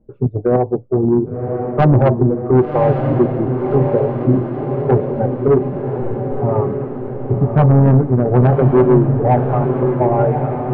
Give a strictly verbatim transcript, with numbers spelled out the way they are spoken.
options available for you. Some have them approved by the individual course of meditation. Um, if you come in, you know, we're not going to give you a lifetime supply.